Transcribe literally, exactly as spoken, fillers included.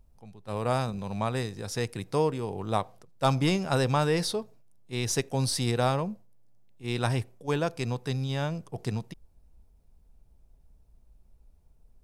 computadoras normales, ya sea escritorio o laptop. También, además de eso, eh, se consideraron eh, las escuelas que no tenían o que no